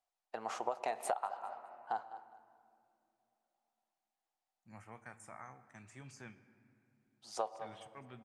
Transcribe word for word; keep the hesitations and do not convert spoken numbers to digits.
المشروبات كانت ساقعة. ها المشروبات كانت ساقعة وكان فيهم سم. بالظبط. الشرب